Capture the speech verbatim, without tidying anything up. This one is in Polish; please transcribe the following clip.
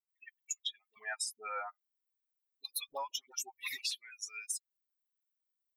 takie poczucie. Natomiast to, co, to o czym też mówiliśmy z, z